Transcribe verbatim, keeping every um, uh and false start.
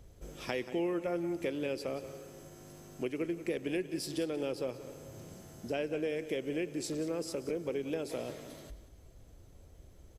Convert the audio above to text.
हायकोर्टान केल्लें आसा. म्हजे कडेन कॅबिनेट डिसिजन हांगा आसा. जाय जाल्यार कॅबिनेट डिसिजनां सगळें बरयल्लें आसा.